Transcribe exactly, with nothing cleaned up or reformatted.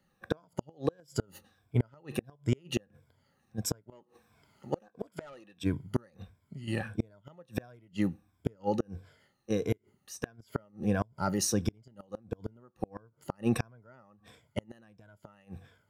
off the whole list of, you know, how we can help the agent. And it's like, well, what what value did you bring? Yeah. You know, how much value did you build? And it, it stems from, you know, obviously getting to know them, building the rapport, finding common ground, and then identifying